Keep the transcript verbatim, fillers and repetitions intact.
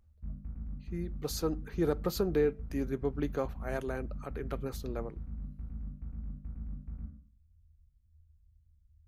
He, present, he represented the Republic of Ireland at international level.